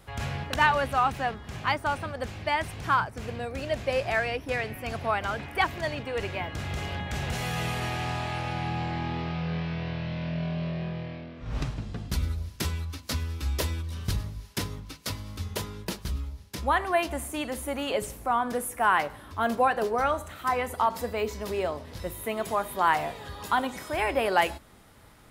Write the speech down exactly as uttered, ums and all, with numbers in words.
That was awesome. I saw some of the best parts of the Marina Bay area here in Singapore, and I'll definitely do it again. One way to see the city is from the sky, on board the world's highest observation wheel, the Singapore Flyer. On a clear day like